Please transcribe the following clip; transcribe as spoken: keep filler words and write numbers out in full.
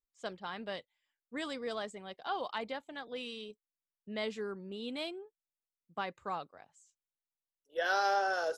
sometime, but really realizing like, oh, I definitely measure meaning by progress. Yes.